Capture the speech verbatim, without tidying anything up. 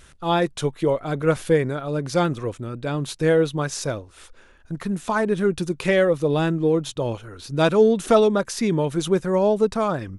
I took your Agrafena Alexandrovna downstairs myself, and confided her to the care of the landlord's daughters, and that old fellow Maximov is with her all the time.